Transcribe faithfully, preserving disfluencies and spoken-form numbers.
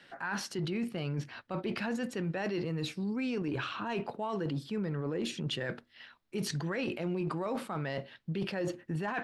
asked to do things, but because it's embedded in this really high quality human relationship, it's great. And we grow from it because that